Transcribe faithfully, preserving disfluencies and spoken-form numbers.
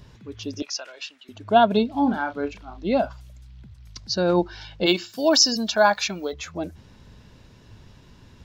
which is the acceleration due to gravity on average around the Earth. So a force is interaction which, when